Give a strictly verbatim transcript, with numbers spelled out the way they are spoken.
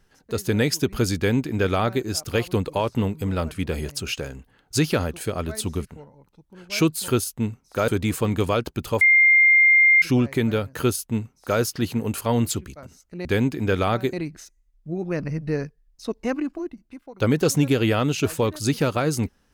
dass der nächste Präsident in der Lage ist, Recht und Ordnung im Land wiederherzustellen, Sicherheit für alle zu gewinnen. Schutzfristen für die von Gewalt betroffenen Schulkinder, Christen, Geistlichen und Frauen zu bieten. Denn in der Lage, damit das nigerianische Volk sicher reisen kann,